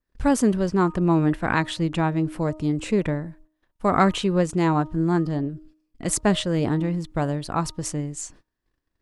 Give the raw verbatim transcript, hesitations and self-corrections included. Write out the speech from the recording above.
Present was not the moment for actually driving forth the intruder, for Archie was now up in London, especially under his brother's auspices.